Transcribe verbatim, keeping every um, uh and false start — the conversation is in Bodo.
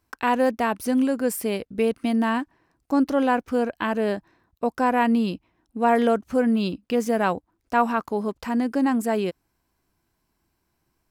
आरो दाबजों लोगोसे बेटमेनआ कन्ट्र'लारफोर आरो अकारानि वारल'डफोरनि गेजेराव दावहाखौ होबथानो गोनां जायो।